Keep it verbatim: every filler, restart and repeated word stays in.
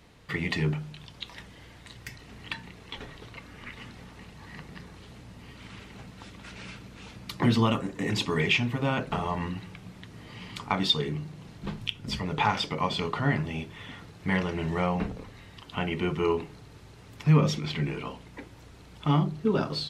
for YouTube. There's a lot of inspiration for that. Um, obviously, it's from the past, but also currently, Marilyn Monroe, Honey Boo Boo. Who else, Mister Noodle? Huh? Who else?